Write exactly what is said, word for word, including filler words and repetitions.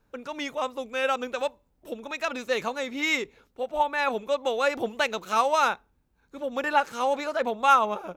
มันก็มีความสุขในระดับหนึ่งแต่ว่าผมก็ไม่กล้าปฏิเสธเขาไงพี่เพราะพ่อแม่ผมก็บอกว่าให้ผมแต่งกับเขาอะคือผมไม่ได้รักเขาพี่เข้าใจผมเปล่าอะ